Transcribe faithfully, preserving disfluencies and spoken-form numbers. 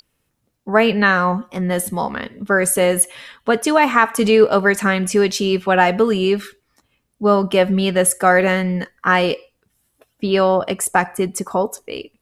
right now in this moment versus what do I have to do over time to achieve what I believe will give me this garden I feel expected to cultivate.